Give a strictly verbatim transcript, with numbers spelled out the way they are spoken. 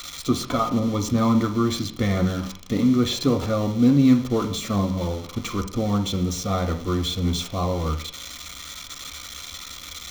So Scotland was now under Bruce's banner. The English still held many important strongholds, which were thorns in the side of Bruce and his followers.